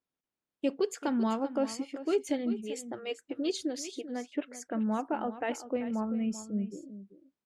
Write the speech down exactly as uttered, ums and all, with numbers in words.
Якутська мова класифікується лінгвістами як північно-східна тюркська мова алтайської мовної сім'ї.